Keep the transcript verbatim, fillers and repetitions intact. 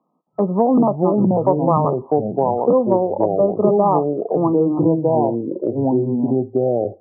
Het won met voetballen, voetballen, zowel op degradatie, on degradatie, on degradatie.